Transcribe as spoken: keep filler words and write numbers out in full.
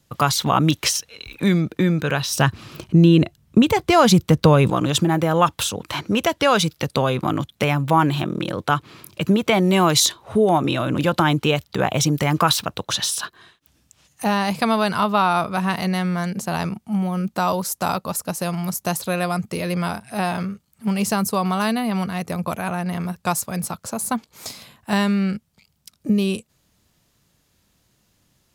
kasvaa miksi ympyrässä, niin mitä te olisitte toivonut, jos mennään teidän lapsuuteen? Mitä te olisitte toivonut teidän vanhemmilta, että miten ne olisi huomioinut jotain tiettyä esim. Teidän kasvatuksessa? Äh, ehkä mä voin avaa vähän enemmän mun taustaa, koska se on musta tässä relevantti. Eli mä, äh, mun isä on suomalainen ja mun äiti on korealainen ja mä kasvoin Saksassa. Ähm, niin